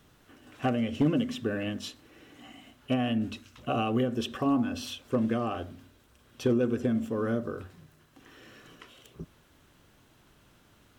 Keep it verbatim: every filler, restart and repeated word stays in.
having a human experience. And uh, we have this promise from God to live with him forever.